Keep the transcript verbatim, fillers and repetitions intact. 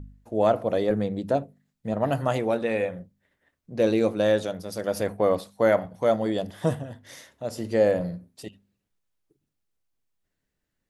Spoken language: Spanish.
jugar, por ahí él me invita. Mi hermano es más igual de, de League of Legends, esa clase de juegos. Juega, juega muy bien. Así que sí.